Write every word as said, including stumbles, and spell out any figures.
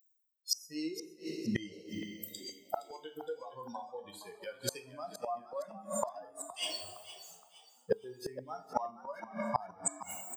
C D আকৌ তেতে বাহুৰ মাপ দিছে ইয়াত দিছে কিমান one point five ইয়াত দিছে কিমান one point five